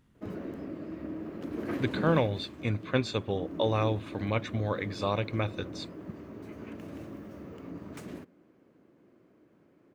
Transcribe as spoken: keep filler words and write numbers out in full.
The kernels, in principle, allow for much more exotic methods.